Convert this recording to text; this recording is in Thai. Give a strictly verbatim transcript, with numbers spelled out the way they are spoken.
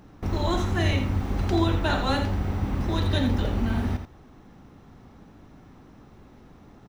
ครูก็เคยพูดแบบว่าพูดเกินๆนะ